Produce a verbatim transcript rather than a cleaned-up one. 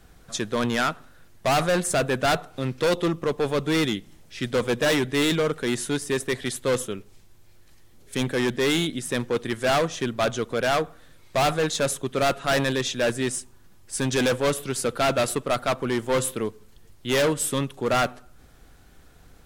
Macedonia, Pavel s-a dedat în totul propovăduirii și dovedea iudeilor că Iisus este Hristosul. Fiindcă iudeii îi se împotriveau și îl bagiocoreau, Pavel și-a scuturat hainele și le-a zis: sângele vostru să cadă asupra capului vostru, eu sunt curat.